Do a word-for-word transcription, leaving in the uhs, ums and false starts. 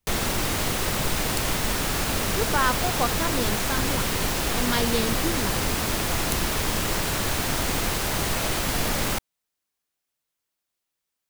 Du baako kɔka mmiɛnsa ho a ɛma yɛn hima.